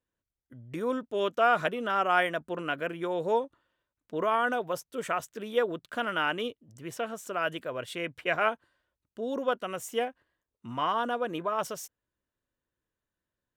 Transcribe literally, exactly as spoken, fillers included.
ड्यूल्पोताहरिनारायणपुर् नगर्योः पुराणवस्तुशास्त्रीयउत्खननानि द्विसहस्राधिकवर्षेभ्यः पूर्वतनस्य मानवनिवासस्य